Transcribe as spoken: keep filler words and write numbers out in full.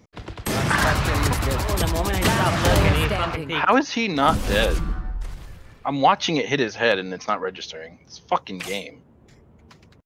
The moment I stopped looking, how is he not dead? I'm watching it hit his head and it's not registering. It's a fucking game.